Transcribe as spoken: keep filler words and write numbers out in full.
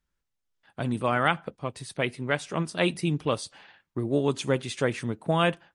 Only via app at participating restaurants. eighteen plus. Rewards registration required.